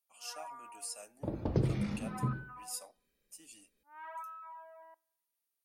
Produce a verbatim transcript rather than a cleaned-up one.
Par Charles de Sagne, vingt-quatre, huit cents, Thiviers.